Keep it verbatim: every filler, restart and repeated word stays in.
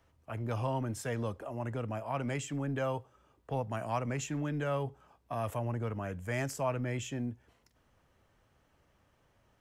I can go home and say, look, I want to go to my automation window, pull up my automation window. Uh, if I want to go to my advanced automation,